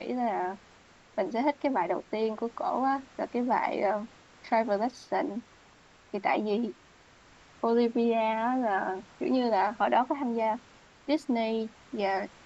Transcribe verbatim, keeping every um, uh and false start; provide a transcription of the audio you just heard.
nghĩ là mình sẽ thích cái bài đầu tiên của cổ á, là cái bài uh, Travel Lesson. Thì tại vì Olivia á, là kiểu như là hồi đó có tham gia Disney và